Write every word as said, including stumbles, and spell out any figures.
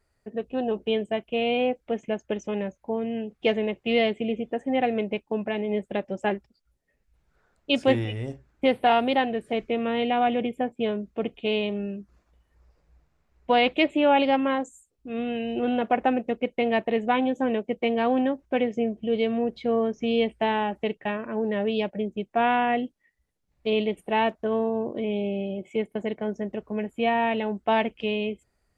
Es lo que uno piensa que pues las personas con, que hacen actividades ilícitas generalmente compran en estratos altos. Y pues sí, Sí, sí estaba mirando ese tema de la valorización porque mm, puede que sí valga más mm, un apartamento que tenga tres baños a uno que tenga uno, pero eso influye mucho si está cerca a una vía principal, el estrato, eh, si está cerca a un centro comercial, a un parque.